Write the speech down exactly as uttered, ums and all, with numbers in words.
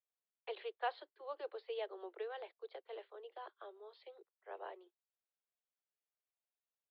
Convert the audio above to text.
El fiscal sostuvo que poseía como prueba las escuchas telefónicas a Mohsen Rabbani.